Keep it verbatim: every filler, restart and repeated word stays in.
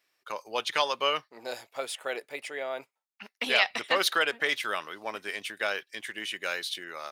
What'd you call it, Bo? Post-credit Patreon. Yeah, yeah. The post-credit Patreon. We wanted to intro guy, introduce you guys to uh,